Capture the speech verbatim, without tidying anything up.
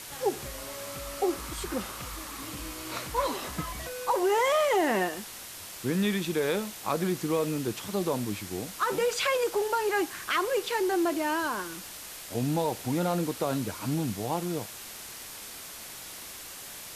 어, 어, 시끄러. 아, 아, 왜? 웬일이시래? 아들이 들어왔는데 쳐다도 안 보시고. 아, 내일 샤이니 공방이라 안무 익히 한단 말이야. 엄마가 공연하는 것도 아닌데 안무는 뭐하러요?